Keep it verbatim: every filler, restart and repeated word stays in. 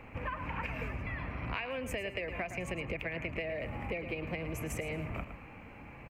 I wouldn't say that they were pressing us any different. I think their their game plan was the same.